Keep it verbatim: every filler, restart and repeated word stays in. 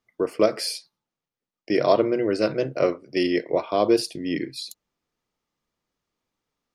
reflects the Ottoman resentment of the Wahhabist views.